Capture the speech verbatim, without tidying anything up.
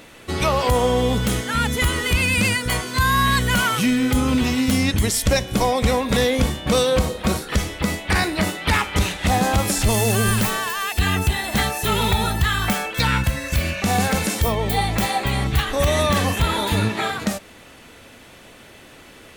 Go. Not to leave me, no, no. You need respect for your neighbor, and you got to have soul. I got to have soul now. Got to have soul. Yeah, yeah, got to have soul now.